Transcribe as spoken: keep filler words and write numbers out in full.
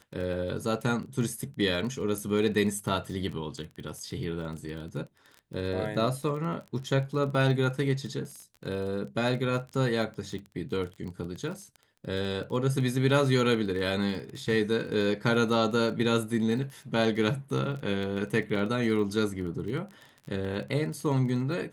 Ee, zaten turistik bir yermiş. Orası böyle deniz tatili gibi olacak biraz şehirden ziyade. Ee, daha Aynen. sonra uçakla Belgrad'a geçeceğiz. Ee, Belgrad'da yaklaşık bir dört gün kalacağız. Ee, orası bizi biraz yorabilir. Yani şeyde e, Karadağ'da biraz dinlenip Belgrad'da e, tekrardan yorulacağız gibi duruyor. Ee, en son günde